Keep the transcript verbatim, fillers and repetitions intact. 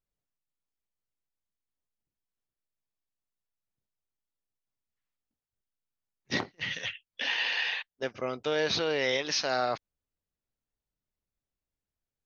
De pronto eso de Elsa,